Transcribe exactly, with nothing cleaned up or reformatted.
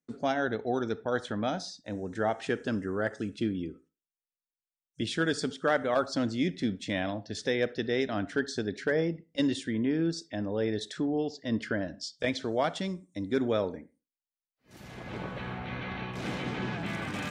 supplier to order the parts from us, and we'll drop ship them directly to you. Be sure to subscribe to ArcZone's YouTube channel to stay up to date on tricks of the trade, industry news, and the latest tools and trends. Thanks for watching, and good welding.